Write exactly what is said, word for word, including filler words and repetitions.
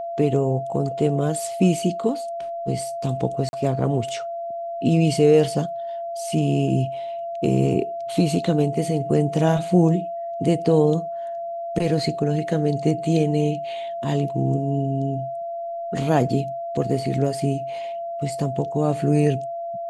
pero con temas físicos, pues tampoco es que haga mucho. Y viceversa, si eh, físicamente se encuentra full de todo, pero psicológicamente tiene algún raye, por decirlo así, pues tampoco va a fluir